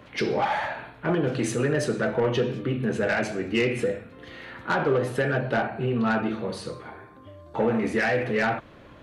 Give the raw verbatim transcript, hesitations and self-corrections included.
čuo. Aminokiseline su također bitne za razvoj djece, adolescenata i mladih osoba. Kolen iz jajeta jako